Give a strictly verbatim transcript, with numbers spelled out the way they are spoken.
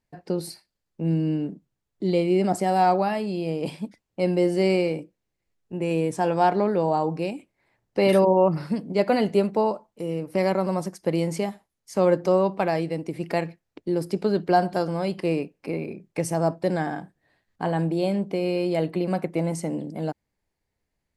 cactus, mm, le di demasiada agua y eh, en vez de, de salvarlo, lo ahogué. Pero ya con el tiempo eh, fui agarrando más experiencia, sobre todo para identificar los tipos de plantas, ¿no? Y que, que, que se adapten a, al ambiente y al clima que tienes en, en la